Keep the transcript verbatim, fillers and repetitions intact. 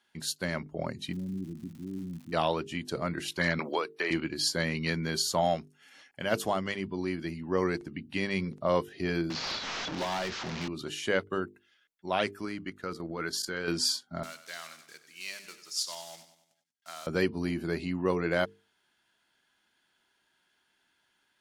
standpoints. You don't need a degree in theology to understand what David is saying in this psalm. And that's why many believe that he wrote it at the beginning of his life when he was a shepherd, likely because of what it says uh, down at the end of the psalm. Uh, they believe that he wrote it after